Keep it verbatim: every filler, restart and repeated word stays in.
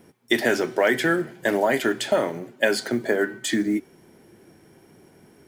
It has a brighter and lighter tone as compared to the